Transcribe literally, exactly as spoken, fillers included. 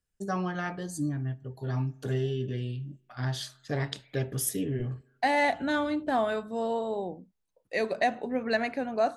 Dar uma olhadazinha, né? Procurar um trailer. Acho, será que é possível? É, não, então, eu vou. Eu, é, o problema é que eu não gosto